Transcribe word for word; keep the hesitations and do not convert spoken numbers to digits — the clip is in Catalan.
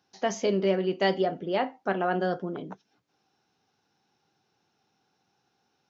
està sent rehabilitat i ampliat per la banda de ponent.